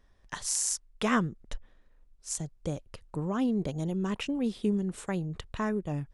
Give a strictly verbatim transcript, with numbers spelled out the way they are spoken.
"A scamp," said Dick, grinding an imaginary human frame to powder.